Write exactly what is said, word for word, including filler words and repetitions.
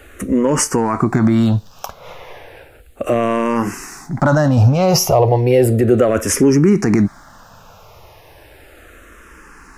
množstvo ako keby uh, predajných miest alebo miest, kde dodávate služby, tak je